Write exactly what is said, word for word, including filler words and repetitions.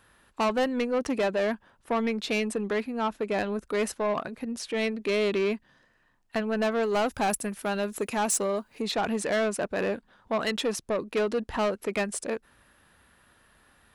All then mingle together, forming chains and breaking off again with graceful, unconstrained gaiety. And whenever Love passed in front of the castle, he shot his arrows up at it, while Interest spoke gilded pellets against it.